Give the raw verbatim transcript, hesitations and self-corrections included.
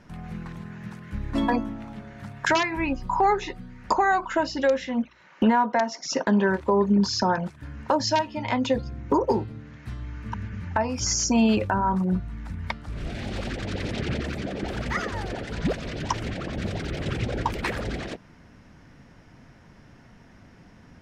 Dry reef, Cor coral-crusted ocean now basks under a golden sun. Oh, so I can enter. Ooh, I see. Um,